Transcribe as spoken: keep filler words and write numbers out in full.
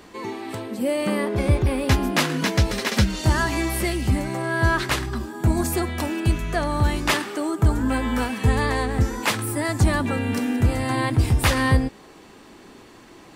Yeah, dahil sa'yo ang puso kong ito ay natutong magmahal. Sadya bang ganyan? Sana